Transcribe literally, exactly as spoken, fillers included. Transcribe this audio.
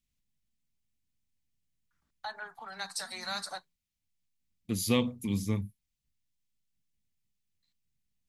أنه يكون هناك تغييرات. بالظبط بالظبط.